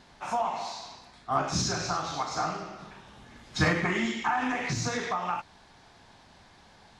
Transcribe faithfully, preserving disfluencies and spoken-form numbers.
Force en dix-sept cent soixante, c'est un pays annexé par la